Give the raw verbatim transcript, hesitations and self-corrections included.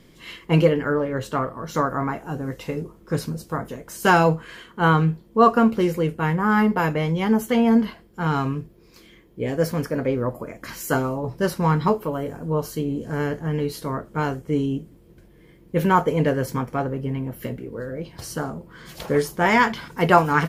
and get an earlier start or start on my other two Christmas projects. So, um, welcome, Please Leave by Nine by Banana Stand. Um, yeah, this one's going to be real quick. So this one, hopefully, we'll see a, a new start by the, if not the end of this month, by the beginning of February. So there's that. I don't know. I